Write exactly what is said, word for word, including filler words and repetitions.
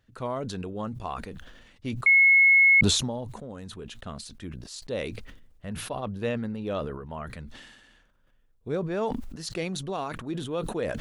cards into one pocket, he the small coins which constituted the stake and fobbed them in the other, remarking, "Well, Bill, this game's blocked. We'd as well quit."